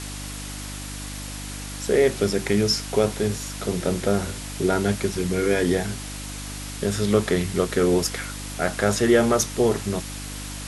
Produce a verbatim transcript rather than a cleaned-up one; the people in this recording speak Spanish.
Sí, pues aquellos cuates con tanta lana que se mueve allá, eso es lo que, lo que busca. Acá sería más por no